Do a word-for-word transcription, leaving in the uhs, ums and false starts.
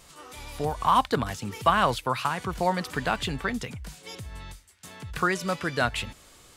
for optimizing files for high-performance production printing. Prisma Production.